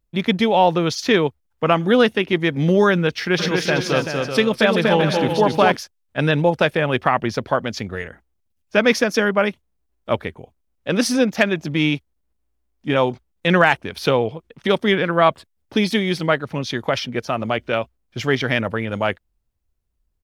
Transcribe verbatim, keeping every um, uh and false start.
You could do all those too, but I'm really thinking of it more in the traditional, traditional sense, sense of single-family homes through fourplex, and then multifamily properties, apartments, and greater. Does that make sense, everybody? Okay, cool. And this is intended to be, you know, interactive. So feel free to interrupt. Please do use the microphone so your question gets on the mic, though. Just raise your hand. I'll bring you the mic.